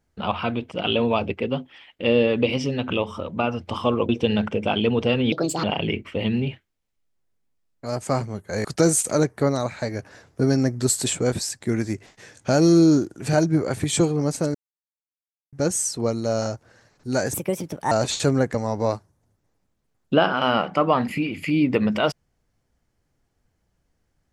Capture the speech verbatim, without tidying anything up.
او حابب تتعلمه بعد كده، آه، بحيث انك لو خ- بعد التخرج قلت انك تتعلمه تاني يكون سهل عليك، فاهمني؟ انا فاهمك. ايوه، كنت عايز اسالك كمان على حاجه. بما انك دوست شويه في السكيورتي، هل هل بيبقى في شغل مثلا بس، ولا لا السكيورتي بتبقى شامله مع بعض؟ لا، آه، طبعا في في ده متقسم